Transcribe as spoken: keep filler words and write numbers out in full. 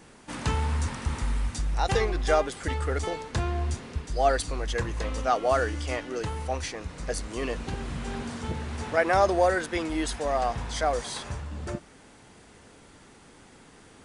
I think the job is pretty critical. Water is pretty much everything. Without water, you can't really function as a unit. Right now, the water is being used for uh, showers.